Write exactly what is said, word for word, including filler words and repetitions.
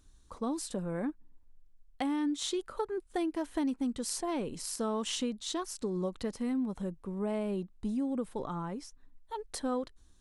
close to her, and she couldn't think of anything to say, so she just looked at him with her great, beautiful eyes and told